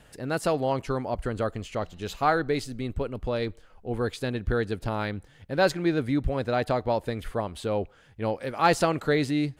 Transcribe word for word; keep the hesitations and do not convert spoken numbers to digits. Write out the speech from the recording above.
And that's how long-term uptrends are constructed. Just higher bases being put into play over extended periods of time. And that's going to be the viewpoint that I talk about things from. So, you know, if I sound crazy,